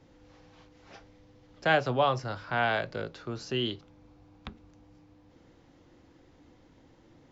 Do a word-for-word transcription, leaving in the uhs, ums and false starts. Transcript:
That once had to see.